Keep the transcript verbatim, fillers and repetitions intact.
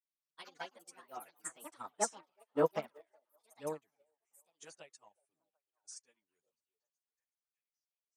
I'd invite them to the yard in Saint Thomas. No pamphlet. No interview. Just I talk. A steady rhythm.